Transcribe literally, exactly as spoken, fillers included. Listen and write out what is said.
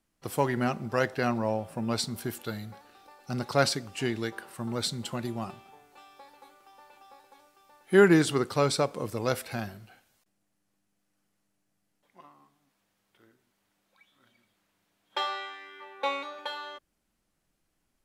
the Foggy Mountain breakdown roll from lesson fifteen, and the classic G lick from lesson twenty-one. Here it is with a close-up of the left hand. One, two, three.